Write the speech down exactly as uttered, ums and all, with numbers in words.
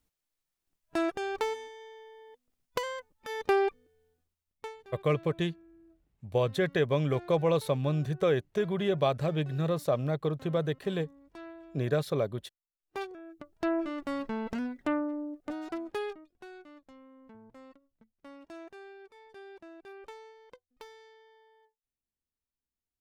ପ୍ରକଳ୍ପଟି budget ଏବଂ ଲୋକବଳ ସମ୍ବନ୍ଧିତ ଏତେଗୁଡ଼ିଏ ବାଧାବିଘ୍ନର ସାମ୍ନା କରୁଥିବା ଦେଖିଲେ ନିରାଶ ଲାଗୁଛି।